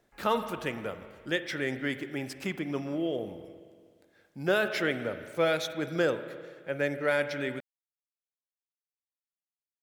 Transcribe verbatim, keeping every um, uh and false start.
Comforting them, literally in Greek it means keeping them warm. Nurturing them, first with milk and then gradually with